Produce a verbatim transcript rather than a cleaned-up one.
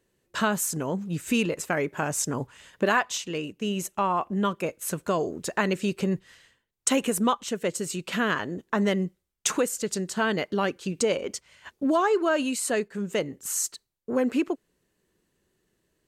personal. You feel it's very personal, but actually these are nuggets of gold. And if you can take as much of it as you can and then twist it and turn it like you did, why were you so convinced when people...